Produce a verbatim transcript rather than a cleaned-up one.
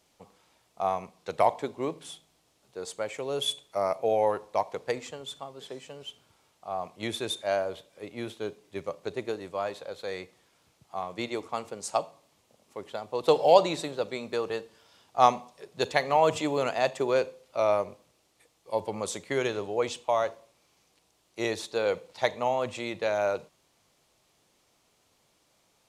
um, the doctor groups, the specialists, uh, or doctor-patients conversations. Um, use this as use the dev particular device as a uh, video conference hub, for example. So all these things are being built in. Um, the technology we're going to add to it, um, or from a security, the voice part, is the technology that